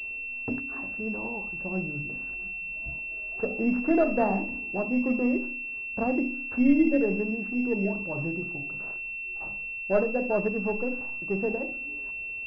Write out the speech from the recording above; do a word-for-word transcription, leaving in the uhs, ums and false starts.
I say no, it's all useless. So instead of that, what we could do is try to change the resolution to a more positive focus. What is that positive focus? You could say that